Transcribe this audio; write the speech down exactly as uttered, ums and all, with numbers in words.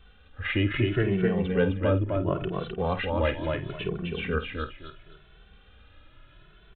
Her shape-shifting nails red by the blood washed white like the children's shirt.